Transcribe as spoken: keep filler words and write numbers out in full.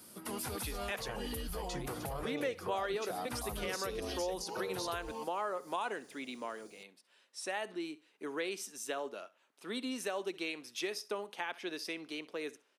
which is excellent, to perform. Remake Mario to fix the camera and controls to bring it in line with Mar- modern three D Mario games. Sadly, erase Zelda. three D Zelda games just don't capture the same gameplay as